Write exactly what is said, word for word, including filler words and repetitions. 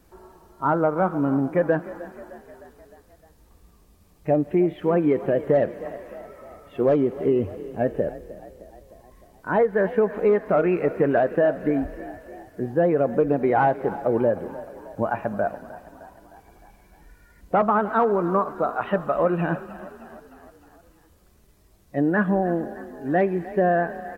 على الرغم من كده كان في شوية عتاب. شوية ايه؟ عتاب. عايز اشوف ايه طريقة العتاب دي، ازاي ربنا بيعاتب اولاده واحبائه. طبعا اول نقطة احب اقولها انه ليس